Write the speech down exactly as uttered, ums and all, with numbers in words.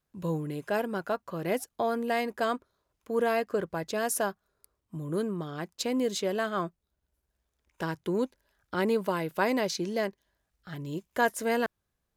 भोंवडेकार म्हाका खरेंच ऑनलायन काम पुराय करपाचें आसा म्हुणून मातशें निरशेलां हांव. तातूंत आनी वाय फाय नाशिल्ल्यान आनीक कांचवेलां.